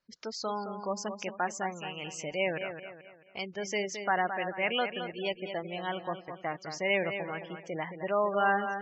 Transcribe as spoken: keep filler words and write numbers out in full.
Estos son cosas que pasan en el cerebro. Entonces, para perderlo tendría que también algo afectar tu cerebro, como dijiste, las drogas,